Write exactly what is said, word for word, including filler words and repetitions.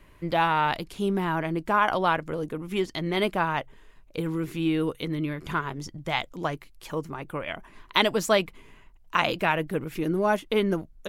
And uh, it came out, and it got a lot of really good reviews. And then it got a review in the New York Times that, like, killed my career. And it was like, I got a good review in the watch in the